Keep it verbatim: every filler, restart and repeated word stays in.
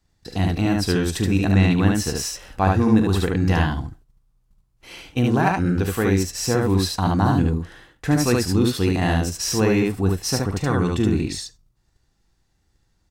and answers to the amanuensis by whom it was written down. In Latin, the phrase servus a manu translates loosely as slave with secretarial duties.